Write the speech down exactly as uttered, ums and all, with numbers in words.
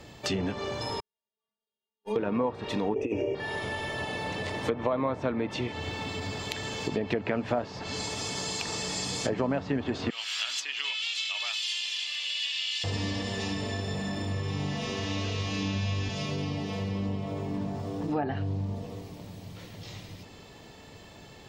Tine. Oh, la mort, c'est une routine. Vous faites vraiment un sale métier. Faut bien que quelqu'un le fasse. Allez, je vous remercie, monsieur Simon. Un de ces jours. Au revoir. Voilà.